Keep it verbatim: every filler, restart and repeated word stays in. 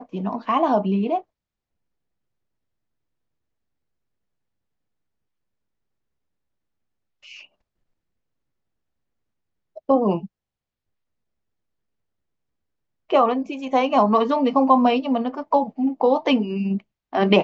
thì nó cũng khá là hợp lý đấy. Ừ, kiểu là chị chị thấy kiểu nội dung thì không có mấy nhưng mà nó cứ cố cố tình ờ, để